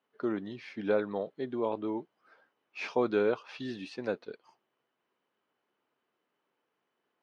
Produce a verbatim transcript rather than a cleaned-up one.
La colonie fut l'Allemand Eduardo Schroeder, fils du sénateur.